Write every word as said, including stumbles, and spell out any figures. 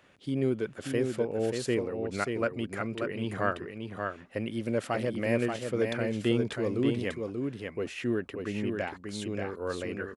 He knew that the faithful old sailor would not let me come to any harm, and even if I had managed for the time being to elude him, was sure to bring me back sooner or later.